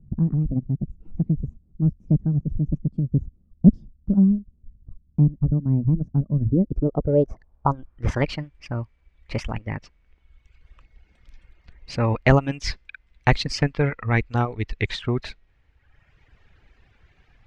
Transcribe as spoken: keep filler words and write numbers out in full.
all align to the vertex. So for instance, most straightforward is for instance to choose this edge to align, and although my handles are over here, it will operate on the selection, so just like that. So element action center right now with extrude.